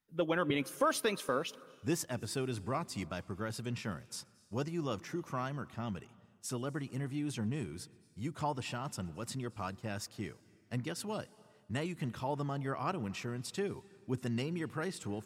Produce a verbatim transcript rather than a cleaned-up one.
the winter meetings. First things first. This episode is brought to you by Progressive Insurance. Whether you love true crime or comedy, celebrity interviews or news, you call the shots on what's in your podcast queue. And guess what? Now you can call them on your auto insurance too with the Name Your Price tool